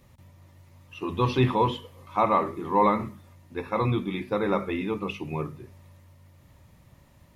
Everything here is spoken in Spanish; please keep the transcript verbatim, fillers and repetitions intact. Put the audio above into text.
Sus dos hijos, Harald y Roland, dejaron de utilizar el apellido tras su muerte.